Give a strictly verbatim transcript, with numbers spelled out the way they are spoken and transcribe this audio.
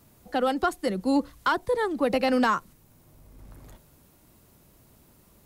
කරුවන් පස් දෙනෙකු අත්අඩංගුවට ගැනුණා.